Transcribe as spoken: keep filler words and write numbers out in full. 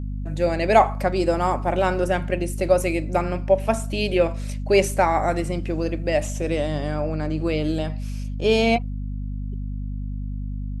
ragione, però capito, no? Parlando sempre di queste cose che danno un po' fastidio, questa ad esempio potrebbe essere una di quelle. E